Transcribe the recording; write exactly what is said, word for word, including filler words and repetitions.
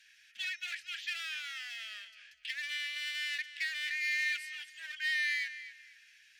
Põe nós no chão! Que que é isso, Folia?